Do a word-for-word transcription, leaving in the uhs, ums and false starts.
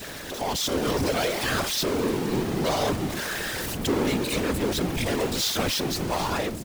Also know that I absolutely love doing interviews and panel discussions live.